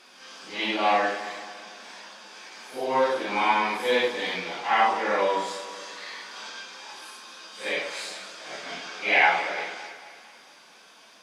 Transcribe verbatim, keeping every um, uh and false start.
Me Lark fourth, and Mom fifth, and the Pop Girls sixth. I think. Yeah, right.